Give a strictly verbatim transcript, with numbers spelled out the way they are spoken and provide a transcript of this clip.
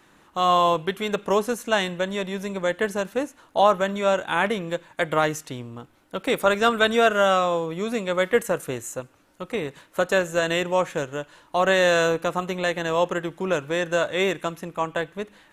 uh, between the process line when you are using a wetted surface or when you are adding a dry steam. Okay. For example, when you are uh, using a wetted surface, okay, such as an air washer or a something like an evaporative cooler where the air comes in contact with